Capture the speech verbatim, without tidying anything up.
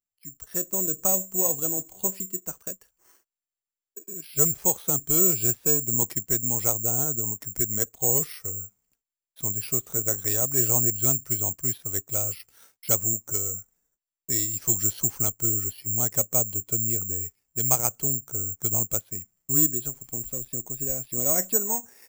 tu prétends ne pas pouvoir vraiment profiter de ta retraite? Je me force un peu, j'essaie de m'occuper de mon jardin, de m'occuper de mes proches. euh, Ce sont des choses très agréables et j'en ai besoin de plus en plus avec l'âge. J'avoue que et il faut que je souffle un peu. Je suis moins capable de tenir des, des marathons que, que dans le passé. Oui, bien sûr, il faut prendre ça aussi en considération. Alors actuellement,